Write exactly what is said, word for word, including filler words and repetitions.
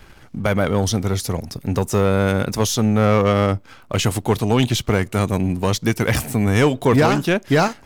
bij, bij ons in het restaurant. En dat, uh, het was een, uh, als je over korte lontjes spreekt, nou, dan was dit er echt een heel kort ja? lontje. Ja?